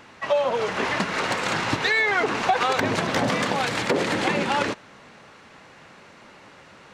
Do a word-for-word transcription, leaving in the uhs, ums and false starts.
Oh, dude! Dude! Uh,